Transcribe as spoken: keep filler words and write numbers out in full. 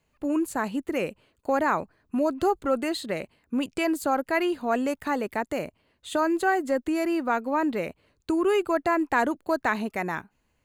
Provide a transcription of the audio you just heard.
ᱯᱩᱱ ᱥᱟᱹᱦᱤᱛ ᱨᱮ ᱠᱚᱨᱟᱣ ᱢᱚᱫᱽᱫᱷᱚᱯᱨᱚᱫᱮᱥ ᱨᱮ ᱢᱤᱫᱴᱟᱝ ᱥᱚᱨᱠᱟᱨᱤ ᱦᱚᱲᱞᱮᱠᱷᱟ ᱞᱮᱠᱟᱛᱮ ᱥᱚᱧᱡᱚᱭ ᱡᱟᱹᱛᱤᱭᱟᱹᱨᱤ ᱵᱟᱜᱽᱣᱟᱱ ᱨᱮ ᱛᱩᱨᱩᱭ ᱜᱚᱴᱟᱝ ᱛᱟᱹᱨᱩᱵ ᱠᱚ ᱛᱟᱦᱮᱸ ᱠᱟᱱᱟ ᱾